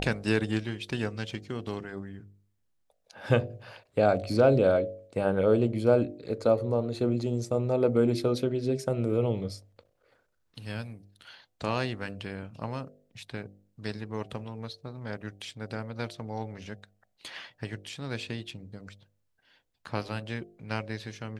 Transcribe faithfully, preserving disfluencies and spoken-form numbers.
Kendi diğeri geliyor işte yanına çekiyor o da oraya uyuyor. Ya güzel ya. Yani öyle güzel etrafında anlaşabileceğin insanlarla böyle çalışabileceksen neden olmasın? Yani daha iyi bence ya. Ama işte belli bir ortamda olması lazım. Eğer yurt dışında devam edersem o olmayacak. Ya yurt dışına da şey için gidiyorum işte. Kazancı neredeyse şu an